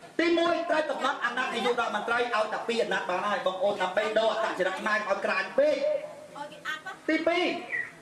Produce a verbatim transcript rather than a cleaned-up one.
tí môi trai tập lắm ăn nát thì vô đó mà trai ao tập pi nát bà này còn ôn tập bên đâu tập chỉ đặt mai ao cạn pi tí pi